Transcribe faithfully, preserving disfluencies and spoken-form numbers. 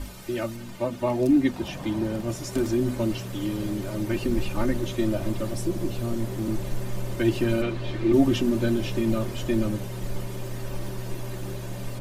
Ja, wa warum gibt es Spiele? Was ist der Sinn von Spielen? Ähm, welche Mechaniken stehen dahinter? Was sind Mechaniken? Welche technologischen Modelle stehen da, stehen damit